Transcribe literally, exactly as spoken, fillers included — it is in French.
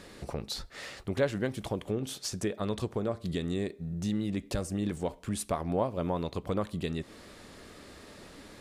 compte. Donc là, je veux bien que tu te rendes compte, c'était un entrepreneur qui gagnait dix mille, quinze mille, voire plus par mois, vraiment un entrepreneur qui gagnait